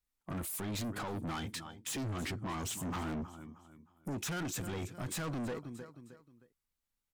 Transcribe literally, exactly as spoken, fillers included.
on a freezing cold night two hundred miles from home. Alternatively, I tell them that